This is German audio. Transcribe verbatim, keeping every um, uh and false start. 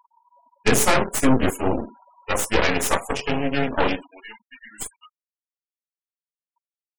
Deshalb sind wir froh, dass wir eine Sachverständigen-Auditorium begrüßen.